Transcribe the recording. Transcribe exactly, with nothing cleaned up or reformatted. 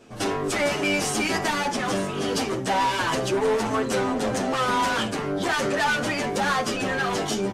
Felicidade é um fim de tarde, olhando o mar, e a gravidade não te